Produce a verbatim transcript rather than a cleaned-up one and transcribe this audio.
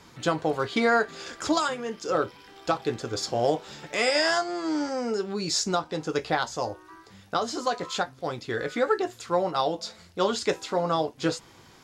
jump over here, climb into, or duck into this hole, and we snuck into the castle. Now this is like a checkpoint here. If you ever get thrown out, you'll just get thrown out just